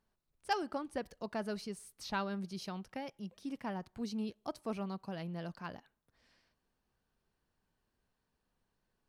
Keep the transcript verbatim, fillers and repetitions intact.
Cały koncept okazał się strzałem w dziesiątkę i kilka lat później otworzono kolejne lokale.